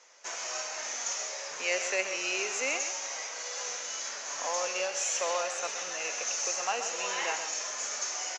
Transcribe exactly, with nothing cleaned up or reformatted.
E essa é Rise. Olha só essa boneca, que coisa mais linda.